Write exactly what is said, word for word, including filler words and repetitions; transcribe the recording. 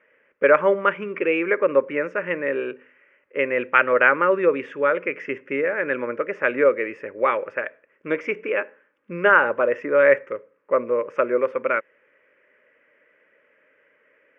Pero es aún más increíble cuando piensas en el, en el panorama audiovisual que existía en el momento que salió, que dices, wow, o sea, no existía nada parecido a esto cuando salió Los Sopranos.